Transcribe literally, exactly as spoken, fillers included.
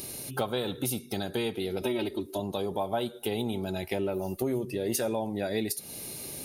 ikka veel pisikene beebi, aga tegelikult on ta juba väike inimene, kellel on tujud ja iseloom ja eelistus.